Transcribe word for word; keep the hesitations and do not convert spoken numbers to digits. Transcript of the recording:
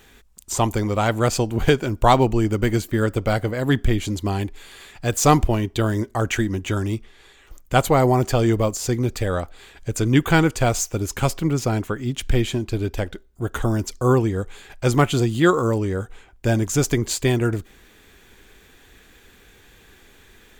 something that I've wrestled with, and probably the biggest fear at the back of every patient's mind at some point during our treatment journey. That's why I want to tell you about Signatera. It's a new kind of test that is custom designed for each patient to detect recurrence earlier, as much as a year earlier than existing standard of